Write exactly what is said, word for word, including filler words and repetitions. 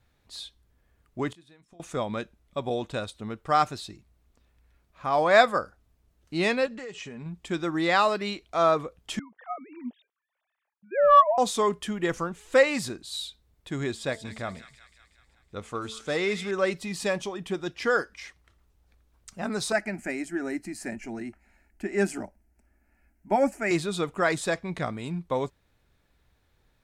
which is in fulfillment of Old Testament prophecy. However, in addition to the reality of two comings, there are also two different phases to his second coming. The first phase relates essentially to the church, and the second phase relates essentially to Israel. Both phases of Christ's second coming, both